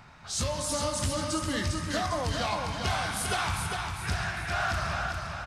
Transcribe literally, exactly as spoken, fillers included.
So sounds good to me. Come on, y'all. Stop, stop, stop.